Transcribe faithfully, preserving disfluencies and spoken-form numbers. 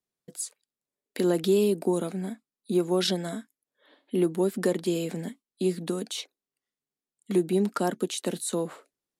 Пелагея Егоровна, его жена, Любовь Гордеевна, их дочь, Любим Карпыч Торцов,